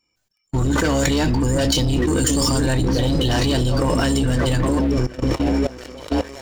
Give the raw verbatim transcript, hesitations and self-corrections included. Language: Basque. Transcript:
Urriko egoeriak kudeatzen ditu Eusko Jaurlaritzaren larrialdiko aldi baterako